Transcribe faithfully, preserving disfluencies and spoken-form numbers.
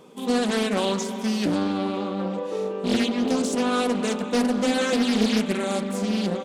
Vehen ostia, in tu salvet per Dei gratia.